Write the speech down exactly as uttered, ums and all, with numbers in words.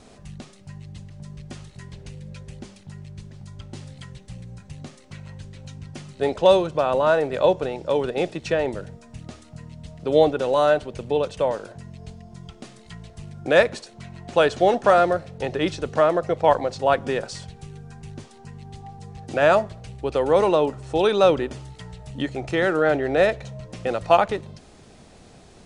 Then close by aligning the opening over the empty chamber, the one that aligns with the bullet starter. Next, place one primer into each of the primer compartments like this. Now, with a Rotoload fully loaded, you can carry it around your neck, in a pocket,